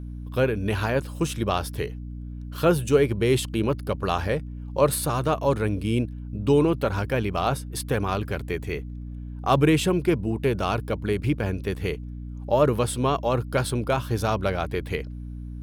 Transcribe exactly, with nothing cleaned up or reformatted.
ग़र निहायत खुश लिबास थे। ख़ज़ जो एक बेश कीमत कपड़ा है और सादा और रंगीन दोनों तरह का लिबास इस्तेमाल करते थे। अबरेशम के बूटेदार कपड़े भी पहनते थे और वस्मा और कसम का ख़िज़ाब लगाते थे।